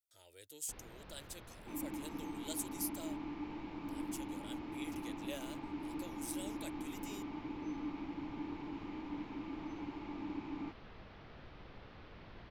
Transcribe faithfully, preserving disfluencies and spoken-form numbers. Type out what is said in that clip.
हांवें तो स्टोव तांच्या घराफाटल्यान दवरलासो दिसता. तांच्या घरांत पेट घेतल्यार म्हाका उसरावन काडटलीं तीं.